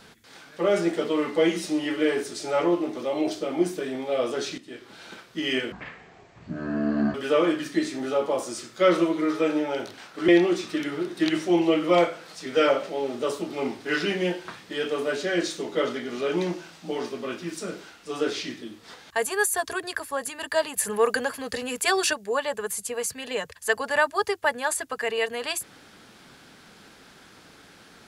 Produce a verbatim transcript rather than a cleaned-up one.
Праздник, который поистине является всенародным, потому что мы стоим на защите и обеспечим безопасность каждого гражданина. В день и ночи телефон ноль два всегда он в доступном режиме, и это означает, что каждый гражданин может обратиться за защитой. Один из сотрудников, Владимир Голицын, в органах внутренних дел уже более двадцати восьми лет. За годы работы поднялся по карьерной лестнице.